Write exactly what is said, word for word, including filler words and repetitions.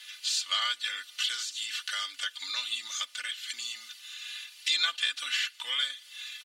sváděl k přezdívkám tak mnohým a trefným, i na této škole